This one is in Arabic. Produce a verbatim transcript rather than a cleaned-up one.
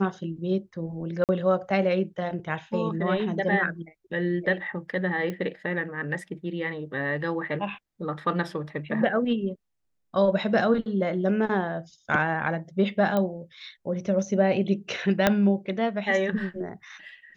في البيت والجو اللي هو بتاع العيد ده أنتِ عارفاه آه، في إن هو إحنا العيد ده نتجمّع بقى قبل العيد. الدبح وكده هيفرق فعلًا مع الناس كتير يعني، يبقى جو حلو، صح. الأطفال نَفْسه باحب بتحبها. أوي آه، باحب أوي ال اللمّة ف على الدبيح بقى و وأنتِ ترصي بقى إيدِك دَم وكده، باحس أيوه. إن